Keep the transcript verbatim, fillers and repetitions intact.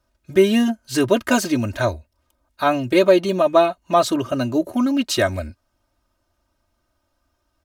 बेयो जोबोद गाज्रि मोनथाव! आं बेबायदि माबा मासुल होनांगौखौनो मिथियामोन!